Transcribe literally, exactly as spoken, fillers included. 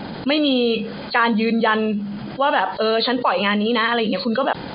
ไม่มีการยืนยันว่าแบบเออฉันปล่อยงานนี้นะอะไรอย่างเงี้ยคุณก็แบบ